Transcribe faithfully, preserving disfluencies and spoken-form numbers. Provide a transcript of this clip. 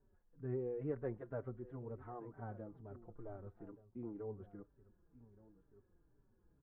Det är helt enkelt därför att vi tror att han är den som är populärast i de yngre åldersgrupperna.